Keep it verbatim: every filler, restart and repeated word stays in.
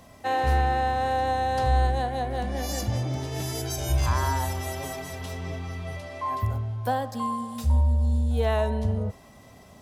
Buddy and